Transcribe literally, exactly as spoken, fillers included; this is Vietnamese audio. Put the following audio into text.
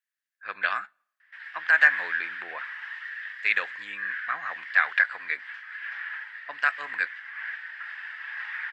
Hôm đó, ông ta đang ngồi luyện bùa thì đột nhiên máu họng trào ra không ngừng. Ông ta ôm ngực.